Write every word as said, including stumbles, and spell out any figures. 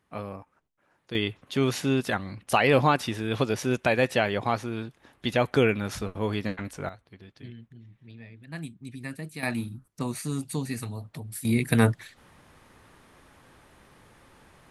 呃，对，就是讲宅的话，其实或者是待在家里的话，是比较个人的时候会这样子啊。对对对。嗯嗯，明白明白。那你你平常在家里都是做些什么东西？可能